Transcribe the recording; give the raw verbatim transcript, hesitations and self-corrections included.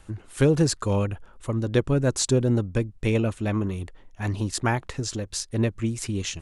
filled his gourd from the dipper that stood in the big pail of lemonade, and he smacked his lips in appreciation.